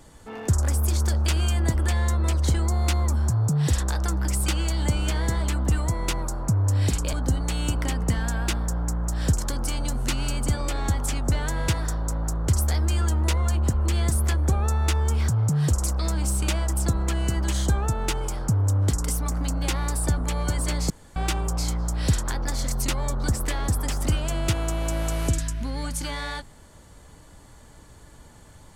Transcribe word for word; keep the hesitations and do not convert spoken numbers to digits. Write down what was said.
Прости, что иногда молчу о том, как сильно я люблю. Я буду никогда. В тот день увидела тебя. Стой, милый мой, мне с тобой тепло и сердцем, и душой. Ты смог меня с собой зажечь от наших теплых страстных встреч. Будь рядом.